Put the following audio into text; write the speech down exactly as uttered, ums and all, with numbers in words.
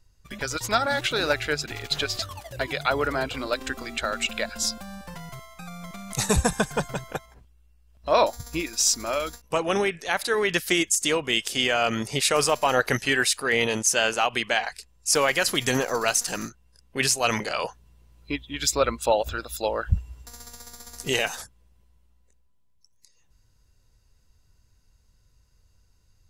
Because it's not actually electricity, it's just, I, get, I would imagine, electrically charged gas. Oh, he is smug. But when we, after we defeat Steelbeak, he um he shows up on our computer screen and says, "I'll be back." So I guess we didn't arrest him. We just let him go. You, you just let him fall through the floor. Yeah.